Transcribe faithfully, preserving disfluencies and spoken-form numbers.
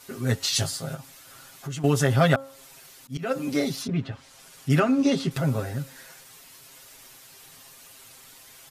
외치셨어요. 구십오 세 현역. 이런 게 힙이죠. 이런 게 힙한 거예요.